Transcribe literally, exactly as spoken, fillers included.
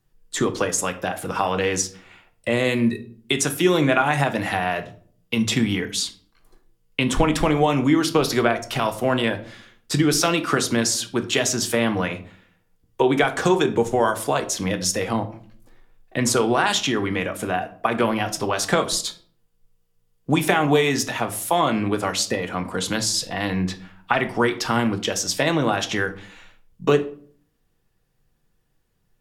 to a place like that for the holidays. And it's a feeling that I haven't had in two years. In twenty twenty-one, we were supposed to go back to California to do a sunny Christmas with Jess's family, but we got COVID before our flights and we had to stay home. And so last year we made up for that by going out to the West Coast. We found ways to have fun with our stay-at-home Christmas, and I had a great time with Jess's family last year, but